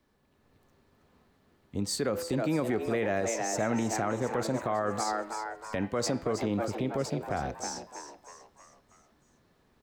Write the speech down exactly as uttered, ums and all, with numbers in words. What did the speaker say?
Instead of thinking of your plate as seventy to seventy-five percent carbs, ten percent protein, fifteen percent fats,